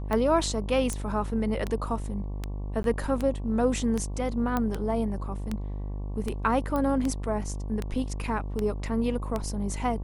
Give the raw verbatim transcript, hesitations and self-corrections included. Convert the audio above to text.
Alyosha gazed for half a minute at the coffin, at the covered, motionless dead man that lay in the coffin, with the icon on his breast and the peaked cap with the octangular cross on his head.